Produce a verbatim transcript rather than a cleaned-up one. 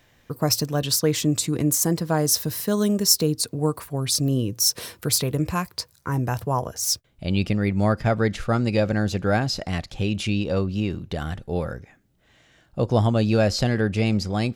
requested legislation to incentivize fulfilling the state's workforce needs. For State Impact, I'm Beth Wallace. And you can read more coverage from the governor's address at K G O U dot org. Oklahoma U S Senator James Lankford